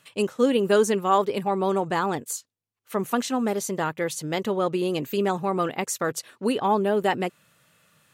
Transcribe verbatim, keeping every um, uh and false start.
including those involved in hormonal balance. From functional medicine doctors to mental well-being and female hormone experts, we all know that med-